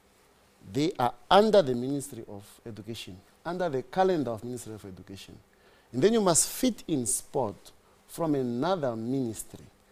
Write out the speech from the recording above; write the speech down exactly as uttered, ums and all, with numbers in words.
They are under the Ministry of Education, under the calendar of Ministry of Education. And then you must fit in sport from another ministry